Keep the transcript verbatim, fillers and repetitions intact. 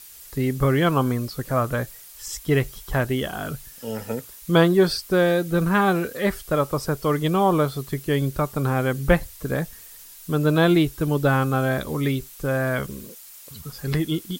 i början av min så kallade skräckkarriär. Mm-hmm. Men just eh, den här, efter att ha sett originaler så tycker jag inte att den här är bättre. Men den är lite modernare och lite, eh, säga, li,